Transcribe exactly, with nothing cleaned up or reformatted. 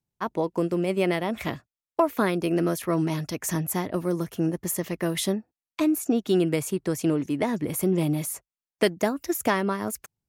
apple con tu media naranja, or finding the most romantic sunset overlooking the Pacific Ocean, and sneaking in besitos inolvidables in Venice. The Delta SkyMiles